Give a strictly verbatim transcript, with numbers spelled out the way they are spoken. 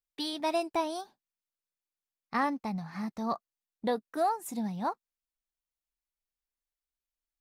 ピーバレンタイン。あんたのハートをロックオンするわよ。